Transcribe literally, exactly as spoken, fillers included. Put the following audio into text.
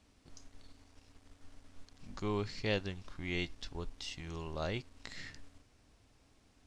Go ahead and create what you like.